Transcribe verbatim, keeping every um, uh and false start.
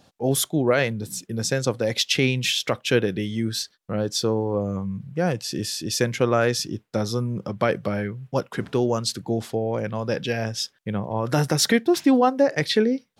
old school, right? In the in the sense of the exchange structure that they use, right? So um, yeah, it's, it's it's centralized. It doesn't abide by what crypto wants to go for and all that jazz. You know, or does does crypto still want that actually?